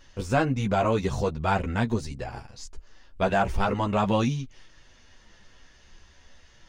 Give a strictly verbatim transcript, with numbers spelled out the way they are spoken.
فرزندی برای خود بر نگزیده است و در فرمان روایی